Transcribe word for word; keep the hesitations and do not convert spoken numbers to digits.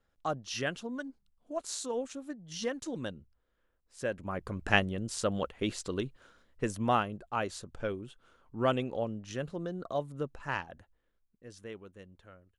"A gentleman? What sort of a gentleman?" said my companion somewhat hastily, his mind, I suppose, running on gentlemen of the pad, as they were then termed.